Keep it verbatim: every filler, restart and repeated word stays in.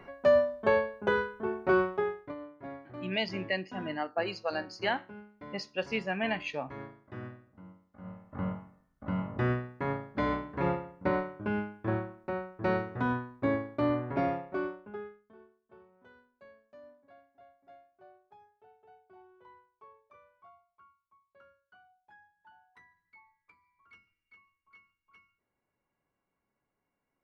I més intensament al País Valencià, és precisament això.